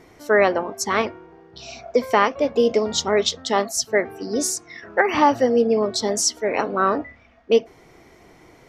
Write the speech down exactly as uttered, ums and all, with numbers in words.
for a long time. The fact that they don't charge transfer fees or have a minimum transfer amount make